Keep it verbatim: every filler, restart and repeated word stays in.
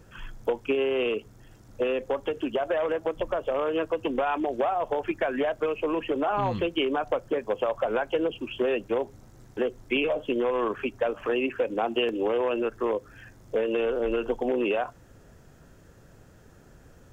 porque eh, por Tetuyá, ahora en Puerto Casado nos acostumbrábamos, wow, o fiscalía, pero solucionado, mm. se llama cualquier cosa. Ojalá que no suceda. Yo les pido al señor fiscal Freddy Fernández de nuevo en nuestro en, en nuestra comunidad